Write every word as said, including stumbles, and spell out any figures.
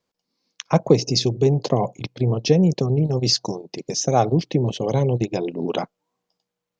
A questi subentrò il primogenito Nino Visconti che sarà l'ultimo sovrano di Gallura.